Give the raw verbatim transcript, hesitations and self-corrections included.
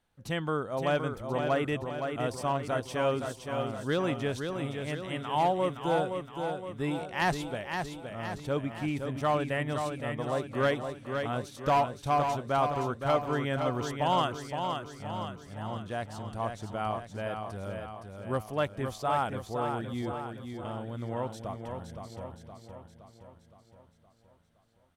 September eleventh related uh, songs I chose, uh, really just really in, in, in all of the the aspects. Uh, Toby Keith and Charlie Daniels, uh, the late great, uh, talk, talks about the recovery and the response. Um, and Alan Jackson talks about that uh, reflective side of where were you uh, when the world stopped turning.